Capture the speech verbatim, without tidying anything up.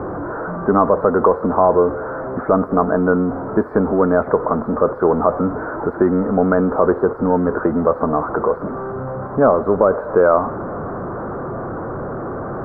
Düngerwasser gegossen habe, die Pflanzen am Ende ein bisschen hohe Nährstoffkonzentrationen hatten. Deswegen im Moment habe ich jetzt nur mit Regenwasser nachgegossen. Ja, soweit der